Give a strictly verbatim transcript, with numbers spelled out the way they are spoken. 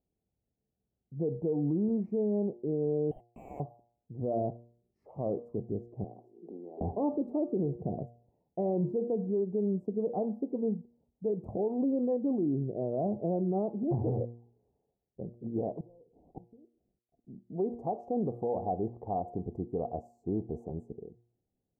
the delusion is off the charts with this cast. Yeah. Off the charts with this cast. And just like you're getting sick of it, I'm sick of it. They're totally in their delusion era, and I'm not here for it. Yeah. We've touched on before how this cast in particular are super sensitive.